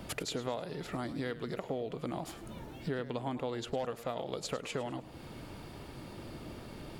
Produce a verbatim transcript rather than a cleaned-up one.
to survive, right? You're able to get a hold of enough. You're able to hunt all these waterfowl that start showing up.